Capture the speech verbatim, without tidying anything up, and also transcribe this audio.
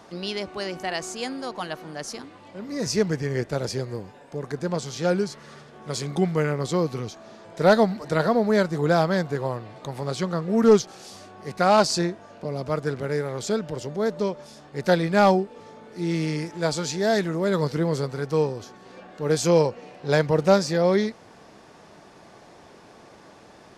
¿El MIDES puede estar haciendo con la Fundación? El MIDES siempre tiene que estar haciendo, porque temas sociales nos incumben a nosotros. Trabajamos, trabajamos muy articuladamente con, con Fundación Canguros, está A C E por la parte del Pereira Rosell, por supuesto, está el I N A U, y la sociedad y el Uruguay lo construimos entre todos. Por eso la importancia hoy